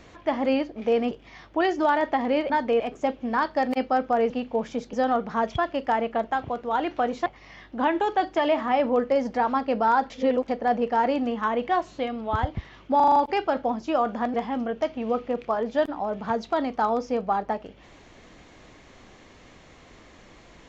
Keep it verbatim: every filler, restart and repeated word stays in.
तहरीर देने पुलिस द्वारा तहरीर न दे एक्सेप्ट न करने पर परिजन की कोशिश की और भाजपा के कार्यकर्ता कोतवाली परिषद घंटों तक चले हाई वोल्टेज ड्रामा के बाद श्रीलू क्षेत्राधिकारी निहारिका सेमवाल मौके पर पहुंची और धन रहे मृतक युवक के परिजन और भाजपा नेताओं से वार्ता की।